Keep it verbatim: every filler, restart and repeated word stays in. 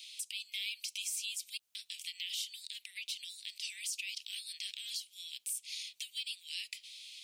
has been named this year's winner of the National Aboriginal and Torres Strait Islander Art Awards. The winning work,